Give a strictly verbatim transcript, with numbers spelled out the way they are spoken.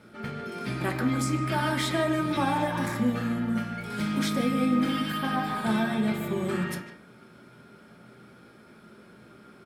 רק מוזיקה של מלאכים ושתי עיניך היפות